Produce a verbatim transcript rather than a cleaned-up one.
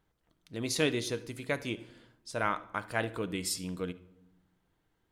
L'emissione dei certificati sarà a carico dei singoli.